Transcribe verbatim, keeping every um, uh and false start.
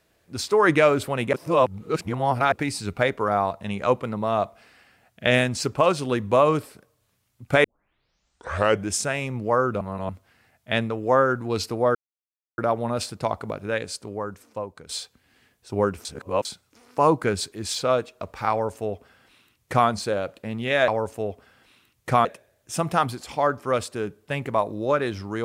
The story goes when he got the pieces of paper out and he opened them up, and supposedly both papers had the same word on them, and the word was the word I want us to talk about today. It's the word focus. It's the word focus. Focus is such a powerful concept, and yet powerful concept. Sometimes it's hard for us to think about what is real